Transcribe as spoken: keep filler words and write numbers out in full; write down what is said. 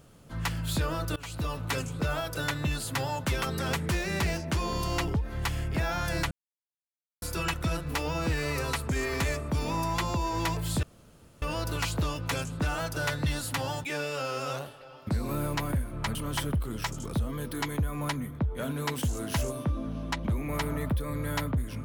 Все то, что когда-то не смог я на берегу. Я и только двое, я сберегу. Все то, что когда-то не смог я. Милая моя, ночь носит крышу, глазами ты меня мани, я не услышу. Думаю, никто не обижен,